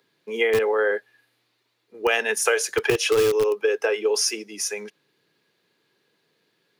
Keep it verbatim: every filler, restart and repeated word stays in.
year where when it starts to capitulate a little bit, that you'll see these things